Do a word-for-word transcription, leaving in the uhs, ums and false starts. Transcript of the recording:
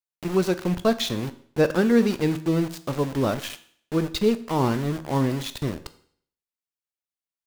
It was a complexion that under the influence of a blush would take on an orange tint.